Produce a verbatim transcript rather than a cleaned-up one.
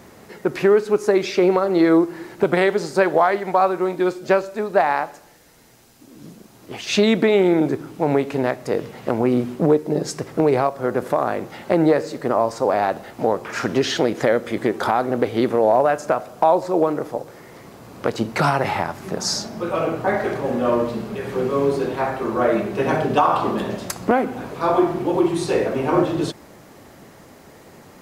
The purists would say, shame on you. The behaviorists would say, why even bother doing this? Just do that. She beamed when we connected, and we witnessed, and we helped her define. And yes, you can also add more traditionally therapeutic, cognitive, behavioral, all that stuff, also wonderful. But you gotta have this. But on a practical note, if for those that have to write, that have to document, right? How would, what would you say? I mean, how would you describe?